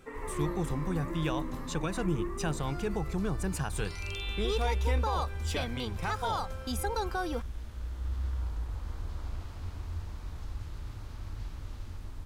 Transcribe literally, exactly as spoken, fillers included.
初步同步药必要，相关说明请上健保局网站查询。你推健保，全民较好。以上广告有。